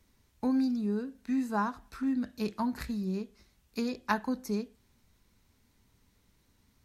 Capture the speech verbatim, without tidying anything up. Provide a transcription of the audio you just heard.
Au milieu, buvard, plume et encrier, et, à côté